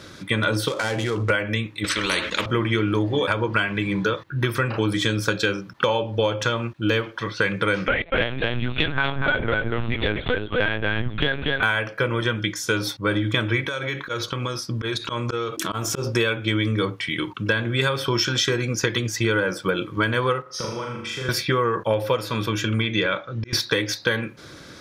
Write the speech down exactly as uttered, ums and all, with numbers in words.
You can also add your branding if you like. Upload your logo, have a branding in the different positions such as top, bottom, left, center and right. And, and you can have branding as well. And, and you can, can add conversion pixels where you can retarget customers based on the answers they are giving out to you. Then we have social sharing settings here as well. Whenever someone shares your offers on social media, this text and